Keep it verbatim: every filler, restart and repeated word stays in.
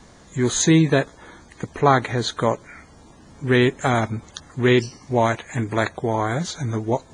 you'll see that the plug has got red, um, red, white and black wires, and the